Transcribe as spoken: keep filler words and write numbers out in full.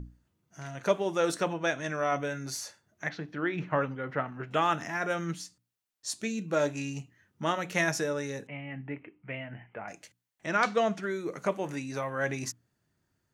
Uh, a couple of those, couple of Batman and Robins, actually three Harlem Globetrotters, Don Adams, Speed Buggy, Mama Cass Elliot, and Dick Van Dyke. And I've gone through a couple of these already.